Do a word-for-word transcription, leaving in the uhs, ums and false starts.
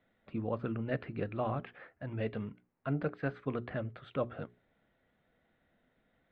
He was a lunatic at large and made an unsuccessful attempt to stop him.